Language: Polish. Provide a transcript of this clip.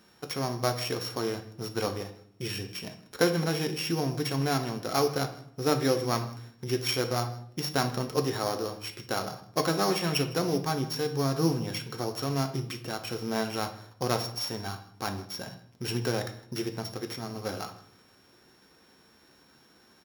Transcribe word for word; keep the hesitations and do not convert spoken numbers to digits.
zaczęłam bać się o swoje zdrowie i życie. W każdym razie siłą wyciągnęłam ją do auta, zawiozłam gdzie trzeba i stamtąd odjechała do szpitala. Okazało się, że w domu u pani C była również gwałcona i bita przez męża oraz syna pani C. Brzmi to jak dziewiętnastowieczna nowela.